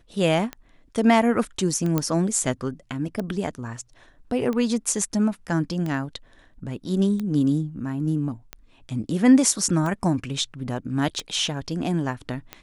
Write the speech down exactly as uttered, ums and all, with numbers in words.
Here, the matter of choosing was only settled amicably at last by a rigid system of counting out by eeny, meeny, miny, mo. And even this was not accomplished without much shouting and laughter